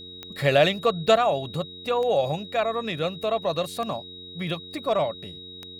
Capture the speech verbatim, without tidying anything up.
ଖେଳାଳିଙ୍କ ଦ୍ୱାରା ଔଦ୍ଧତ୍ୟ ଓ ଅହଙ୍କାରର ନିରନ୍ତର ପ୍ରଦର୍ଶନ ବିରକ୍ତିକର ଅଟେ।